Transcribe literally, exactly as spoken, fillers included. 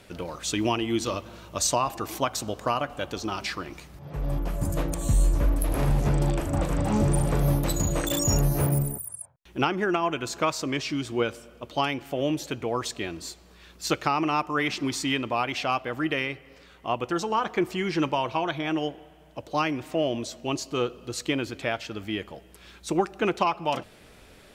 the door. So you want to use a, a soft or flexible product that does not shrink. And I'm here now to discuss some issues with applying foams to door skins. It's a common operation we see in the body shop every day, uh, but there's a lot of confusion about how to handle applying the foams once the, the skin is attached to the vehicle. So we're going to talk about